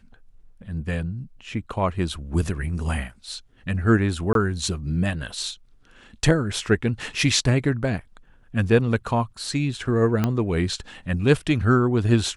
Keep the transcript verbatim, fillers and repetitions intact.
And then she caught his withering glance and heard his words of menace. Terror-stricken, she staggered back, and then Lecoq seized her around the waist, and lifting her with his